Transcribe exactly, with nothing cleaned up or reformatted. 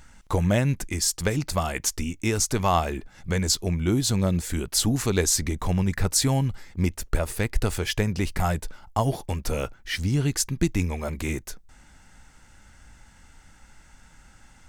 Comment ist weltweit die erste Wahl, wenn es um Lösungen für zuverlässige Kommunikation mit perfekter Verständlichkeit auch unter schwierigsten Bedingungen geht.